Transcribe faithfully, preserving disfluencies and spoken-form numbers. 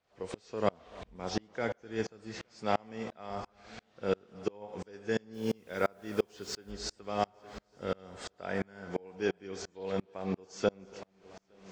profesora Maříka, který je tady s námi, a do vedení rady, do předsednictva v tajné volbě byl zvolen pan docent